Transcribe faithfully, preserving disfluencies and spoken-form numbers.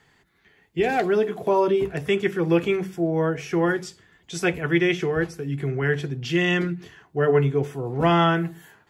Yeah, really good quality. I think if you're looking for shorts, just like everyday shorts that you can wear to the gym, wear when you go for a run,